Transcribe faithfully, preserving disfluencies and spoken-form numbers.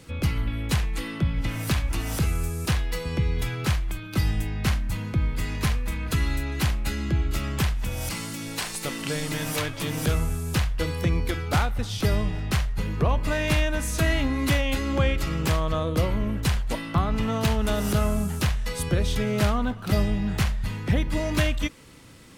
Stop claiming what you know, don't think about the show. We're all playing the same game, waiting on a loan. We're unknown, unknown, especially on a clone. Hate will make you